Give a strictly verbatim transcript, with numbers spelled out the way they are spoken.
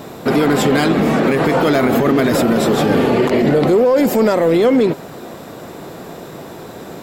Partido Nacional respecto a la reforma de la Seguridad Social. Lo que hubo hoy fue una reunión